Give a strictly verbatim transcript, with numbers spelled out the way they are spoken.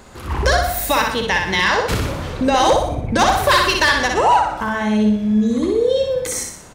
Don't fuck it up now. No, don't fuck it up now. I need